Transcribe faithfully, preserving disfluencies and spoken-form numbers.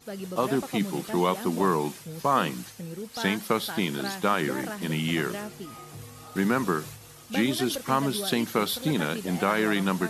Other people throughout the world find Saint Faustina's diary in a year. Remember, Jesus promised Saint Faustina in diary number